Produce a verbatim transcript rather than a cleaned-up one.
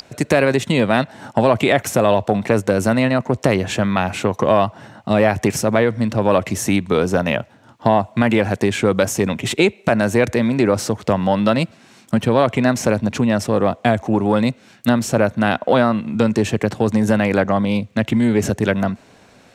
tervezés nyilván, ha valaki Excel alapon kezd el zenélni, akkor teljesen mások a, a játékszabályok, mint ha valaki szívből zenél. Ha megélhetésről beszélünk. És éppen ezért én mindig azt szoktam mondani, hogyha valaki nem szeretne csúnyán szólva elkurvulni, nem szeretne olyan döntéseket hozni zeneileg, ami neki művészetileg nem